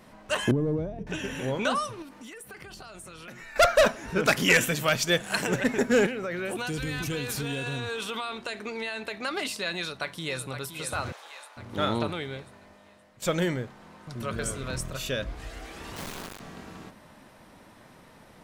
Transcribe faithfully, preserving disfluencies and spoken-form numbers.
Łe, łe, łe. No, jest taka szansa, że... No taki jesteś właśnie. Także... Znaczy miałem, że, że mam tak, miałem tak na myśli, a nie, że taki jest, no bez przesady. Szanujmy. Szanujmy. Trochę Sylwestra. Sie.